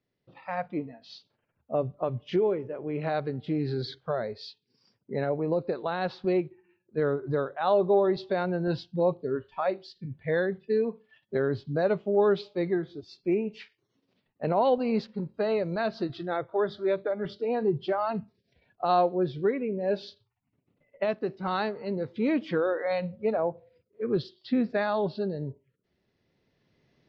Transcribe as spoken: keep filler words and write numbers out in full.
of happiness, of, of joy that we have in Jesus Christ. You know, we looked at last week, there, there are allegories found in this book. There are types compared to. There's metaphors, figures of speech. And all these convey a message. And now, of course, we have to understand that John uh, was reading this at the time in the future. And, you know, it was two thousand